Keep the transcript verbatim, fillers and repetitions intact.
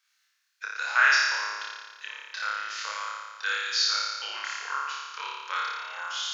At the highest point in Tarifa there is an old fort built by the Moors.